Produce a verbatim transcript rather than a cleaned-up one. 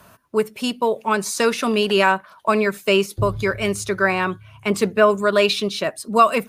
with people on social media, on your Facebook, your Instagram, and to build relationships. Well, if